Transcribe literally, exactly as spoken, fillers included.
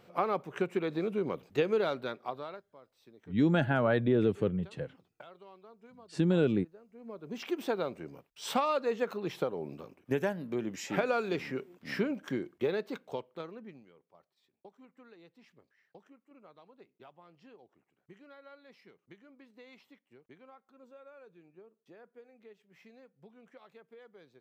ANAP'ı kötülediğini duymadım. Demirel'den Adalet Partisi'ni kötülediğini You may have ideas of furniture. Erdoğan'dan duymadım. Similarly, duymadım. Hiç kimseden duymadım. Sadece Kılıçdaroğlu'ndan duydum. Neden böyle bir şey? Helalleşiyor. Çünkü genetik kodlarını bilmiyor partisi. O kültürle yetişmemiş. O kültürün adamı değil. Yabancı o kültüre. Bir gün helalleşiyor. Bir gün biz değiştik diyor. Bir gün hakkınızı helal edin diyor. C H P'nin geçmişini bugünkü A K P'ye benzetiyor.